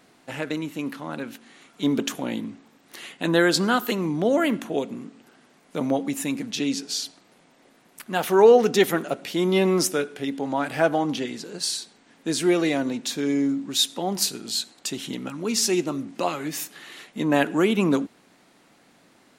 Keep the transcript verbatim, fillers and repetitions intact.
to have anything kind of in between. And there is nothing more important than what we think of Jesus. Now, for all the different opinions that people might have on Jesus, there's really only two responses to him, and we see them both in that reading that